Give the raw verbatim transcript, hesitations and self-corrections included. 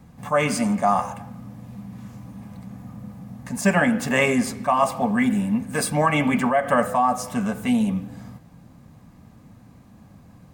praising God. Considering today's gospel reading, this morning we direct our thoughts to the theme,